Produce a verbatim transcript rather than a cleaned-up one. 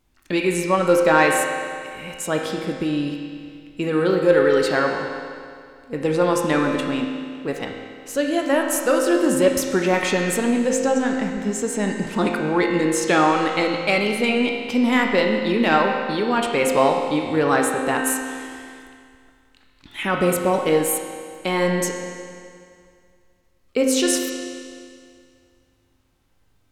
Because he's one of those guys, it's like he could be either really good or really terrible. There's almost no in between with him. So yeah, that's those are the Zips projections. And I mean, this doesn't, this isn't like written in stone, and anything can happen. You know, you watch baseball, you realize that that's how baseball is. And it's just